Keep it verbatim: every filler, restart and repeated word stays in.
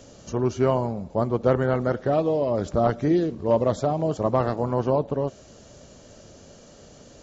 Solución, cuando termine el mercado, está aquí, lo abrazamos, trabaja con nosotros.